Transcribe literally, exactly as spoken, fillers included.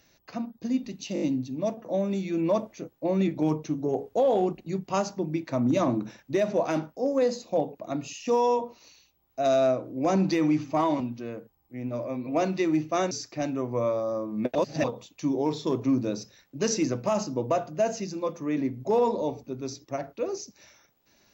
complete change. Not only you not only go to go old, you possibly become young. Therefore, I'm always hope. I'm sure uh, one day we found, uh, you know, um, one day we found this kind of uh, method to also do this. This is possible, but that is not really goal of the, this practice.